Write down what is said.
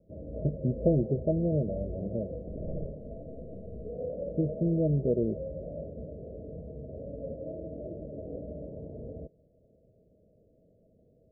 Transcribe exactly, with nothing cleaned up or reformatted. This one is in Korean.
이천이십삼 년에 나왔는데 칠십 년대를